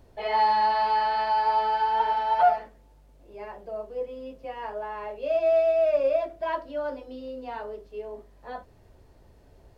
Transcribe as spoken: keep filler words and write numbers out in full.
Я добрый человек, так он меня учил.